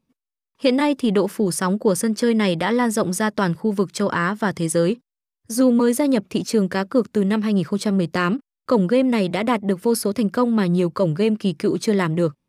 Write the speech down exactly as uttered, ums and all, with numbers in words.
Hiện nay thì độ phủ sóng của sân chơi này đã lan rộng ra toàn khu vực châu Á và thế giới. Dù mới gia nhập thị trường cá cược từ năm hai nghìn không trăm mười tám, cổng game này đã đạt được vô số thành công mà nhiều cổng game kỳ cựu chưa làm được.